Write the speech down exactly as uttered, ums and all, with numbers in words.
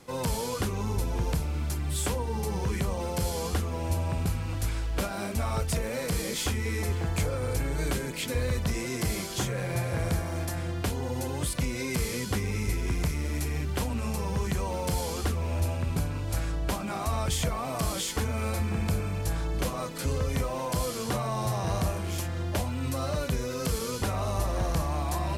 Soğuyorum ben ateşi körükledikçe, buz gibi donuyorum. Bana şaşkın bakıyorlar, onları da